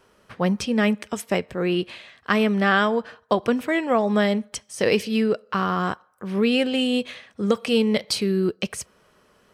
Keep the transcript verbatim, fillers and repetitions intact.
twenty-ninth of February. I am now open for enrollment. So if you are really looking to expand